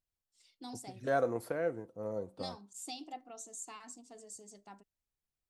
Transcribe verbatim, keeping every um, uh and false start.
Não O que serve. gera não serve? Ah, tá. Não, sempre é processar, sem fazer essas etapas.